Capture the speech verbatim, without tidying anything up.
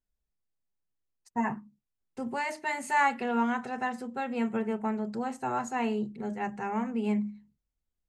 O sea, tú puedes pensar que lo van a tratar súper bien porque cuando tú estabas ahí, lo trataban bien,